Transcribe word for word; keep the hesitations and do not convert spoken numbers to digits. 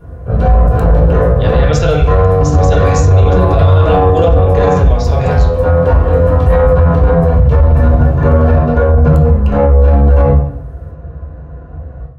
يعني مثلا مثلا بحس اني مثلا لما العب كوره فممكن انزل مع اصحابي حجز.